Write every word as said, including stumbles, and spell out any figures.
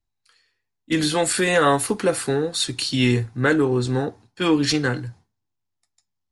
Ils ont fait un faux plafond, ce qui est, malheureusement, peu original.